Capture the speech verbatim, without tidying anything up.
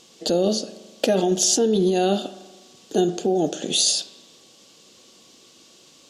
quatorze, quarante-cinq milliards d'impôts en plus.